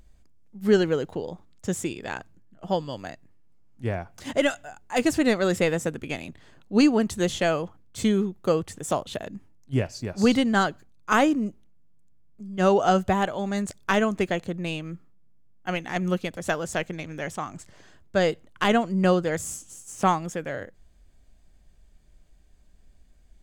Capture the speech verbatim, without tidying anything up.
really, really cool to see that whole moment. Yeah. I know. I guess we didn't really say this at the beginning. We went to the show to go to the Salt Shed. Yes, yes. We did not. I know of Bad Omens. I don't think I could name. I mean, I'm looking at their set list, so I can name their songs, but I don't know their s- songs or their